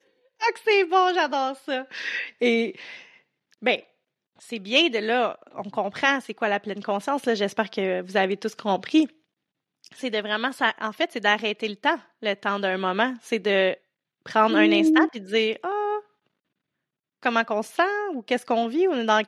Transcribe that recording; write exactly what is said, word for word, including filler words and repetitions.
Ah, que c'est bon, j'adore ça. Et, ben, c'est bien de là, on comprend c'est quoi la pleine conscience, là, j'espère que vous avez tous compris. C'est de vraiment, ça, en fait, c'est d'arrêter le temps, le temps d'un moment. C'est de prendre un instant puis de dire, ah, oh, comment qu'on se sent ou qu'est-ce qu'on vit, on est dans